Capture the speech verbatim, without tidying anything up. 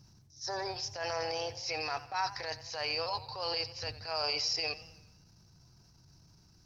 svim stanovnicima Pakraca i okolice, kao i svim